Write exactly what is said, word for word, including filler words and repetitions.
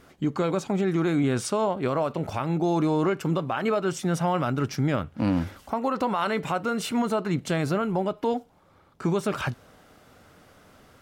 육개월과 성실률에 의해서 여러 어떤 광고료를 좀 더 많이 받을 수 있는 상황을 만들어주면 음. 광고를 더 많이 받은 신문사들 입장에서는 뭔가 또 그것을 가,